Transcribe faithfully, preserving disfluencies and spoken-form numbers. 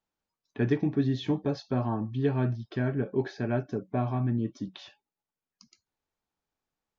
La décomposition passe par un biradical oxalate paramagnétique.